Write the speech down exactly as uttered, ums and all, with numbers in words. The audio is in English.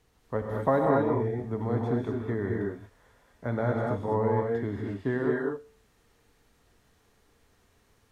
But finally the merchant appeared and asked the boy to hear